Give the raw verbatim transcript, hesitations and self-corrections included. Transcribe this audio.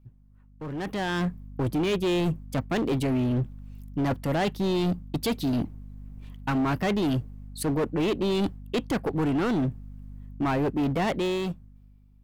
ɓurnata ujineje capanɗe jowi naftoraki iceki. Amma kadi so goɗɗo yiɗi itta ko ɓuri non ma yoɓi daɗe